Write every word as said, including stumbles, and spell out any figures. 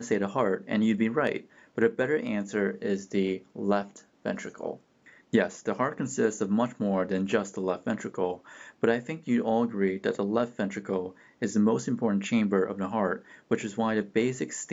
say the heart, and you'd be right, but a better answer is the left ventricle. Yes, the heart consists of much more than just the left ventricle, but I think you'd all agree that the left ventricle is the most important chamber of the heart, which is why the basic